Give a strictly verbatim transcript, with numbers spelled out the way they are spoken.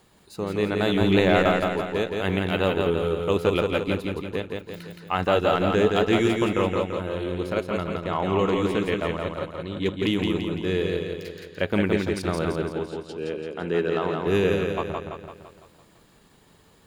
So வந்து என்னென்னா இவங்களே ஆட் போட்டு ஐ மீன் அதாவது ப்ரௌசரில் ப்ளகின்ஸ் போட்டு அதாவது அந்த அதை யூஸ் பண்ணுறவங்க இவங்க செலக்ட் பண்ணாங்க அவங்களோட யூசர் டேட்டா மட்டும் பண்ணி எப்படி இவங்களுக்கு வந்து ரெக்கமெண்டேஷன்ஸ்லாம் வருது அந்த இதெல்லாம் வந்து பார்க்கலாம்.